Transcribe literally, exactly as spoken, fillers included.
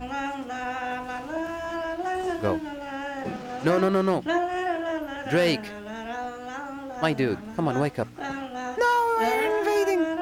Go. No, no, no, no. Drake. My dude, come on, wake up.